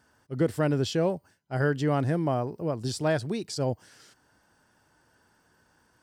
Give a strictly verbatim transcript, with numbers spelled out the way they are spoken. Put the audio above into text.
a good friend of the show. I heard you on him, uh, well, just last week. So